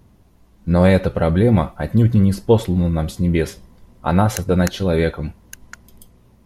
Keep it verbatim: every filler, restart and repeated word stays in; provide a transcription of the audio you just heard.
Но эта проблема отнюдь не ниспослана нам с небес; она создана человеком.